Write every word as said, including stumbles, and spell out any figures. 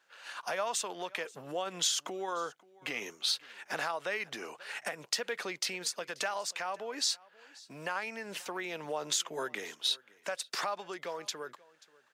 I also look at one-score games and how they do. And typically teams like the Dallas Cowboys, nine and three in one-score games. That's probably going to reg-